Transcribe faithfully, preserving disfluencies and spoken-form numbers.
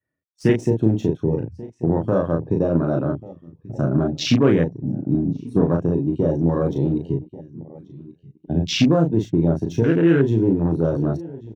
سکستون چطوره؟ خب موقع آخر پدر من الان مثلا من چی باید این صحبت یکی از مراجعینه که من چی باید بهش بگم؟ مثلا چرا داری راجع به این موضوع از من